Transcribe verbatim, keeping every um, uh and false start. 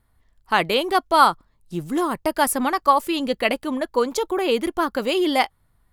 அடேங்கப்பா! இவ்ளோ அட்டகாசமான காஃபி இங்க கிடைக்கும்னு கொஞ்சம் கூட எதிர்பார்க்கவே இல்ல.